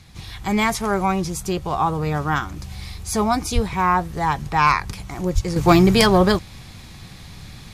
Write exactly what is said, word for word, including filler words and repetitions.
And that's where we're going to staple all the way around. So once you have that back, which is going to be a little bit